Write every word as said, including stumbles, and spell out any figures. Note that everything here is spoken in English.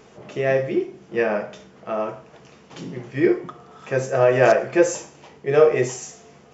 K I V, yeah, uh keep in view, cause uh yeah because you know it's